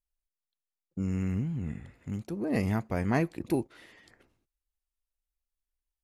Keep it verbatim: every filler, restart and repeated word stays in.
Hum, muito bem, rapaz. Mas o que tu.